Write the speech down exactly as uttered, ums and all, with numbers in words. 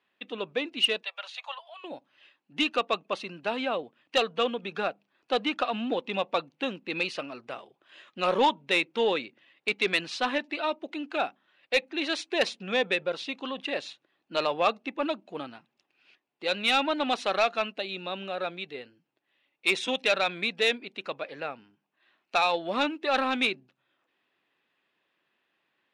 Kapitulo twenty-seven, versikulo one, di ka pagpasindayaw, ti aldaw no bigat, ta di ka ammo ti mapagteng ti may sangaldaw. Nga rod daytoy, iti mensahe ti Apo king ka, Ecclesiastes nine, versikulo ten, nalawag ti panagkunana. Ti anyaman na masarakan ta imam nga aramiden, isu ti aramidem iti kabailam, taawan ti aramid,